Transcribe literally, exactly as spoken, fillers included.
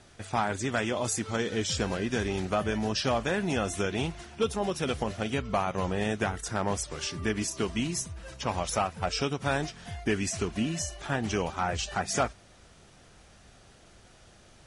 فرضی و یا آسیب‌های اجتماعی دارین و به مشاور نیاز دارین، لطفاً با تلفن‌های برنامه در تماس باشید. دویست و بیست چهارصد و هشتاد و پنج دویست و بیست پنجاه و هشت هشتصد.